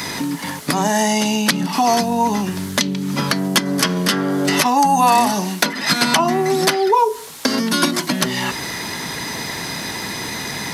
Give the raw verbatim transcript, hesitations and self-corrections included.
my home. Oh, oh, oh.